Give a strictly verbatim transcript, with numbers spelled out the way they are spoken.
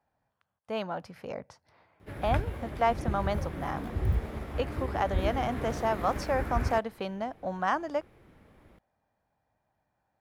demotiveert. En het blijft een momentopname. Ik vroeg Adrienne en Tessa wat ze ervan zouden vinden om maandelijks